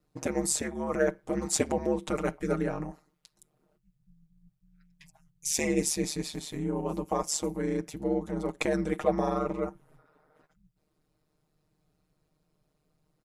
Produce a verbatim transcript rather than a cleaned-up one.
Non seguo rap, non seguo molto il rap italiano. Sì, sì, sì, sì, sì, io vado pazzo per tipo, che ne so, Kendrick Lamar.